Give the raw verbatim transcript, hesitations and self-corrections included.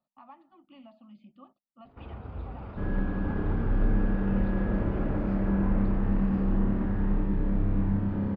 Abans d'omplir la sol·licitud, l'aspirant passarà...